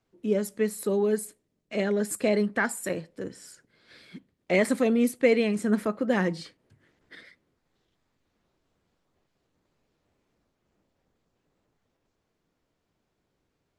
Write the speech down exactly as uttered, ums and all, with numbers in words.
E as pessoas, elas querem estar certas. Essa foi a minha experiência na faculdade.